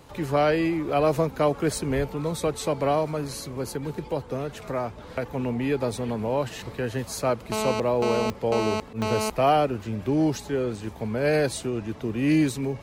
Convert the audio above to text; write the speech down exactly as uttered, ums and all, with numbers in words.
que vai alavancar o crescimento não só de Sobral, mas vai ser muito importante para a economia da Zona Norte, porque a gente sabe que Sobral é um polo universitário, de indústrias, de comércio, de turismo.